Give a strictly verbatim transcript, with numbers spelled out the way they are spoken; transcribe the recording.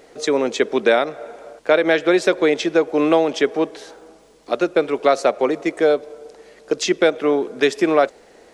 un început de an, care mi-aș dori să coincidă cu un nou început, atât pentru clasa politică, cât și pentru destinul